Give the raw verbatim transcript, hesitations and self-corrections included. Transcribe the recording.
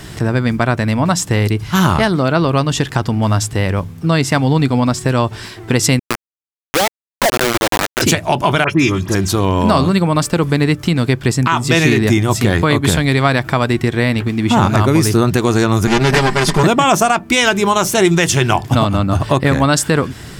che l'aveva imparata nei monasteri, ah. e allora loro hanno cercato un monastero. Noi siamo l'unico monastero presente. Sì. Cioè operativo, il senso. No, l'unico monastero benedettino che è presente ah, in Sicilia. Benedettino, okay, sì, poi okay. bisogna arrivare a Cava dei Tirreni, quindi vicino ah, a Napoli. Ecco, visto tante cose che non, che non diamo per scontate. Ma la sarà piena di monasteri, invece no. No, no, no. Okay. È un monastero